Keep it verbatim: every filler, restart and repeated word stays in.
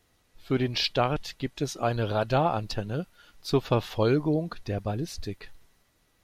Für den Start gibt es eine Radarantenne zur Verfolgung der Ballistik.